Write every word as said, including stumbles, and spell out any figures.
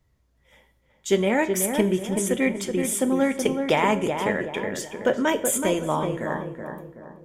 Generics, Generics can be considered to be similar to gag characters, but might stay longer.